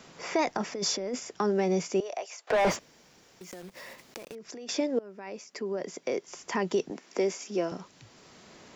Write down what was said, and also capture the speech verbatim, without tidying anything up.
Fed officials on Wednesday expressed optimism that inflation will rise towards its target this year.